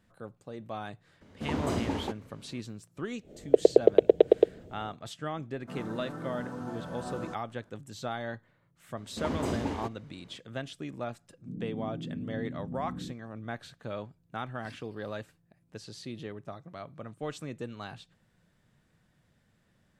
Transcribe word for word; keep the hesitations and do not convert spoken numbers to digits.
played by Pamela Anderson from seasons three to seven. Um, a strong, dedicated lifeguard who is also the object of desire from several men on the beach. Eventually left Baywatch and married a rock singer in Mexico. Not her actual real life. This is C J we're talking about. But unfortunately, it didn't last.